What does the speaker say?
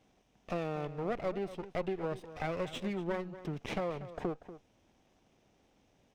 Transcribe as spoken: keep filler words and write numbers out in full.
And what I did, I did was I actually went to try and cook